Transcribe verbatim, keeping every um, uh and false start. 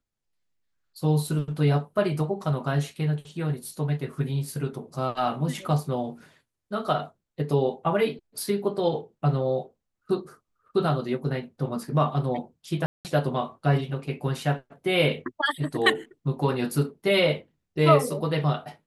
そうすると、やっぱりどこかの外資系の企業に勤めて赴任するとか、もしくはその、なんか、えっと、あまりそういうこと、あの、ふ、ふなので良くないと思うんですけど、まあ、あの、聞いた話だと、まあ、外人の結婚しちゃって、えっと、向こうに移って、で、そそうこで、まあ、